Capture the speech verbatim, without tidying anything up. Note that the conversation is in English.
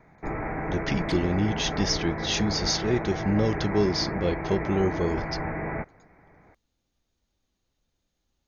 The people in each district choose a slate of notables by popular vote.